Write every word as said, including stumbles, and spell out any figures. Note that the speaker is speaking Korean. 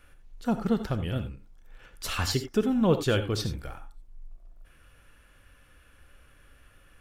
자, 그렇다면 자식들은 어찌할 것인가?